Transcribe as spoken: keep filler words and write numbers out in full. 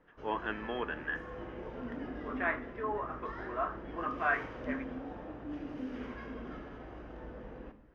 or earn more than that? Well, James, if you're a footballer, you want to play every